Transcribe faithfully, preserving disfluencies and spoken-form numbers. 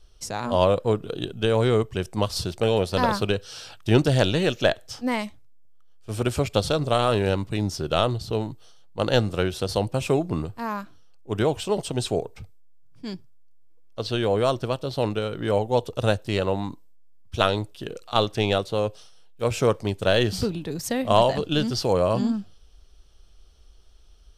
Ja, och det har jag upplevt massvis med gånger sedan. Ja. Så det, det är ju inte heller helt lätt. Nej. För för det första så ändrar han ju en på insidan. Så man ändrar ju sig som person. Ja. Och det är också något som är svårt. Mm. Alltså jag har ju alltid varit en sån. Jag har gått rätt igenom plank, allting. Alltså jag har kört mitt race. Bulldozer. Ja, lite mm. så ja. Mm.